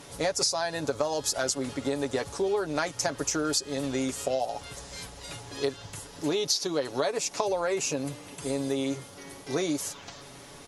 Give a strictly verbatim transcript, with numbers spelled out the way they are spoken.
Anthocyanin develops as we begin to get cooler night temperatures in the fall. It leads to a reddish coloration in the leaf